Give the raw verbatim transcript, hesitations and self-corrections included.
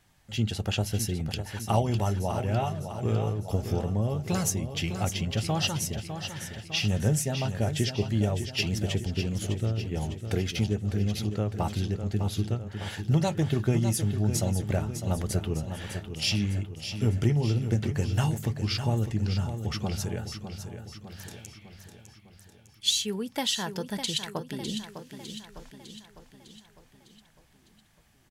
cinci sau pe șase să intre. Au evaluarea conformă clasei, a cincea sau a șasea. Și ne dăm seama că acești copii au cincisprezece puncte din o sută, iau treizeci și cinci de puncte din o sută, patruzeci de puncte din o sută, nu doar pentru că ei sunt buni sau nu prea la învățătură, ci în primul rând pentru că n-au făcut școală timp de un an, o școală serioasă. Și uite așa, tot acești copii